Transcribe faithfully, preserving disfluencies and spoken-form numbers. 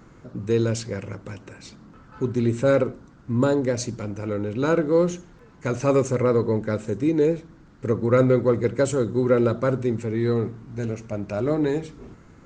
de las garrapatas. Utilizar mangas y pantalones largos, calzado cerrado con calcetines, procurando en cualquier caso que cubran la parte inferior de los pantalones.